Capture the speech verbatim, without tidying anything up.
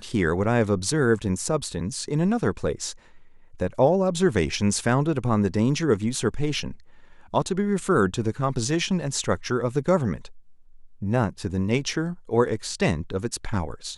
Hear what I have observed in substance in another place, that all observations founded upon the danger of usurpation ought to be referred to the composition and structure of the government, not to the nature or extent of its powers.